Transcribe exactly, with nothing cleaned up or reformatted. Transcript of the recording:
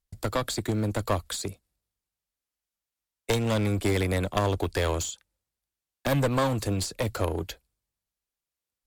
kaksikymmentäkaksi. Englanninkielinen alkuteos. And the mountains echoed.